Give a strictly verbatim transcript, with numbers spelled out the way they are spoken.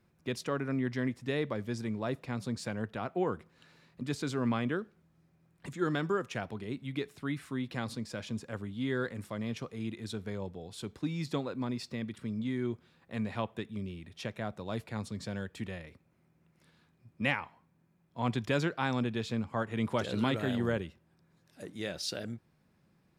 Get started on your journey today by visiting life counseling center dot org. And just as a reminder, if you're a member of Chapelgate, you get three free counseling sessions every year, and financial aid is available. So please don't let money stand between you and the help that you need. Check out the Life Counseling Center today. Now, on to Desert Island Edition hard-hitting question. Desert Mike, Island. Are you ready? Uh, yes, I'm